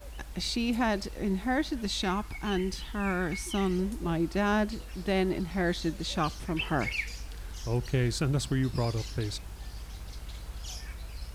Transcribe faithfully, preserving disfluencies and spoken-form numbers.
she had inherited the shop, and her son, my dad, then inherited the shop from her. Okay, so and that's where you brought up, basically.